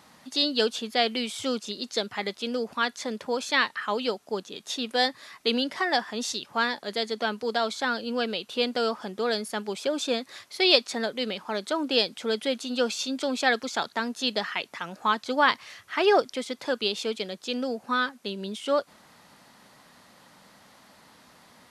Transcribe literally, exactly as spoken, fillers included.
金尤其在绿树及一整排的金露花衬托下，好有过节气氛，里民看了很喜欢。而在这段步道上，因为每天都有很多人散步休闲，所以也成了绿美花的重点。除了最近又新种下了不少当季的海棠花之外，还有就是特别修剪的金露花。里民说，